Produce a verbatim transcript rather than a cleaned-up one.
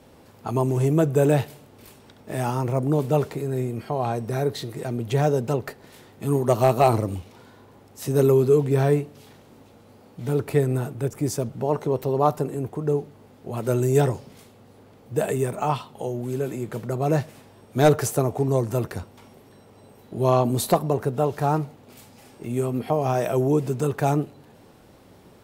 ama muhiimadda leh ee aan rabno dalka inay muxuu ahay direction ama jihada dalka inuu dhaqaaqo aan rabno sida la wada ogyahay dalkeena dadkiisa boqolkiiba toddobaatan in ku dhow waa dhalinyaro da-yar ah oo wiilal iyo gabdhaba leh meel kastana ku nool dalka waa mustaqbalka dalkan iyo muxuu ahay awoodda dalkan